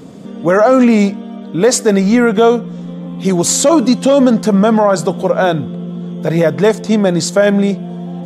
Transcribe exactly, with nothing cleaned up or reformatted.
where only less than a year ago, he was so determined to memorize the Quran that he had left him and his family